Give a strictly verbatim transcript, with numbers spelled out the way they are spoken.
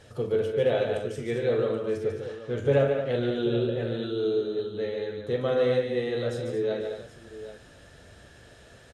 Pero espera, después si quieres hablamos de esto. Pero espera, el, el, el tema de, de la seguridad.